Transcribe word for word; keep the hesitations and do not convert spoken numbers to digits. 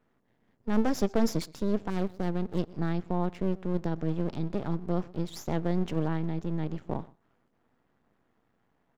Number sequence is T five seven eight nine four three two W and date of birth is seventh July nineteen ninety-four.